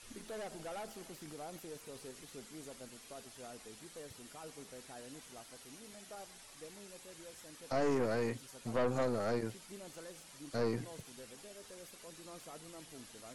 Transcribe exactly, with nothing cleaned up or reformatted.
Victoria cu Galațiul cu siguranță este o surpriză pentru toate celelalte echipe, este un calcul pe care nu ți l-a făcut nimeni, dar de mâine trebuie să începem ai, ai, să Valhalla, ai. Și bineînțeles, din punctul nostru de vedere, trebuie să continuăm să adunăm puncte.